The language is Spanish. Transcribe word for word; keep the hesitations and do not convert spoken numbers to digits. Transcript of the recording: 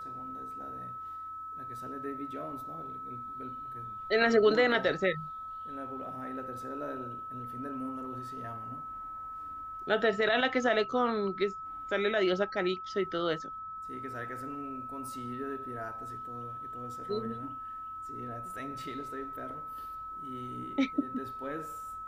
segunda es la de la que sale Davy Jones, ¿no? El, el, el, que, en la segunda y en la tercera. En la, ajá, y la tercera es la del en el fin del mundo, algo así se llama, ¿no? La tercera es la que sale con, que sale la diosa Calipso y todo eso. Sí, que sale que hacen un concilio de piratas y todo, y todo ese rollo, ¿no? Sí, la neta está bien chilo, está bien perro. Y eh, después